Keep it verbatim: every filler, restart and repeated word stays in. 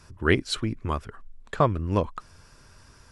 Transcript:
Great sweet mother, come and look.